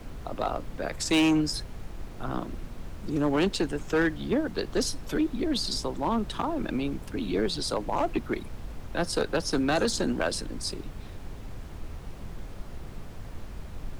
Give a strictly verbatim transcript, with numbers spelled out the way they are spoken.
about vaccines. Um, you know, we're into the third year. This three years is a long time. I mean, three years is a law degree. That's a that's a medicine residency.